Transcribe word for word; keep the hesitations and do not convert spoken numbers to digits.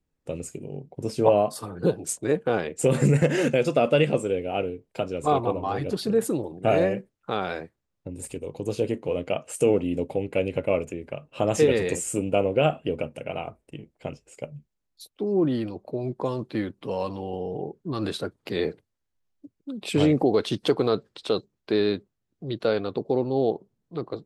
たんですけど、今年あ、は、そうなんですね。はい。そうね、なんかちょっと当たり外れがある感じなんですけど、まあまあ、コナン毎年で漫画って。すもんね。はい。はい。なんですけど、今年は結構なんかストーリーの根幹に関わるというか、話がちょっとええ、進んだのが良かったかなっていう感じですかね。ストーリーの根幹っていうと、あの、何でしたっけ？主はい。人公がちっちゃくなっちゃって、みたいなところの、なんか、